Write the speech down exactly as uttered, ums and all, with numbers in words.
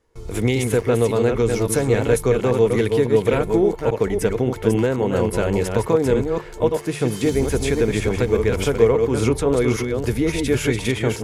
W miejsce planowanego zrzucenia rekordowo wielkiego wraku, okolice punktu Nemo na Oceanie Spokojnym, od tysiąc dziewięćset siedemdziesiątego pierwszego roku zrzucono już dwieście sześćdziesiąt